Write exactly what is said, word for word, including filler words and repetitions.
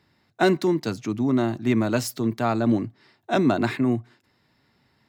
أنتم تسجدون لما لستم تعلمون، أما نحن